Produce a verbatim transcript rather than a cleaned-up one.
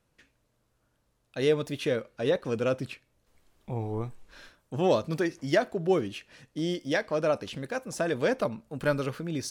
А я им отвечаю, а я Квадратыч. Ого. Вот, ну то есть я Кубович, и я Квадратыч. Мне кажется, на самом деле в этом, ну прям даже фамилии